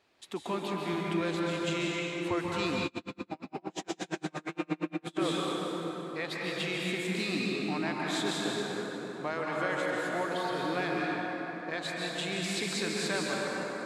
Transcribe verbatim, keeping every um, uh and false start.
to contribute to S D G fourteen, S D G fifteen on ecosystem, biodiversity, forest and land, S D G six and seven